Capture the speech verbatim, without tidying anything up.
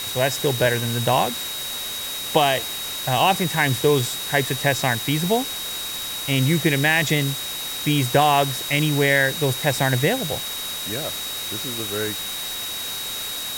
So that's still better than the dog. But uh, oftentimes those types of tests aren't feasible. And you can imagine these dogs anywhere those tests aren't available. Yeah, this is a very